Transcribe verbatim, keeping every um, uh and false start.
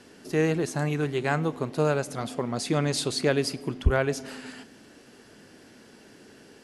Ustedes les han ido llegando con todas las transformaciones sociales y culturales